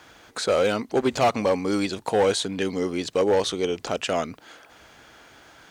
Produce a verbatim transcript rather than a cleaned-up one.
So, you know, we'll be talking about movies, of course, and new movies, but we're also going to touch on